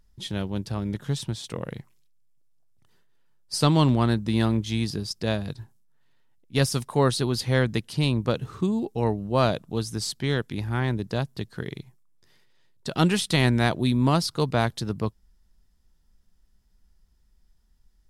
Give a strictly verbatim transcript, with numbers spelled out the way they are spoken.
you know, when telling the Christmas story. Someone wanted the young Jesus dead. Yes, of course, it was Herod the king, but who or what was the spirit behind the death decree? To understand that, we must go back to the book